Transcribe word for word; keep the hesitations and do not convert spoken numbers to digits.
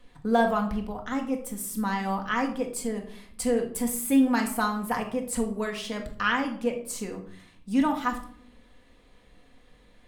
love on people. I get to smile. I get to, to, to sing my songs. I get to worship. I get to. You don't have to.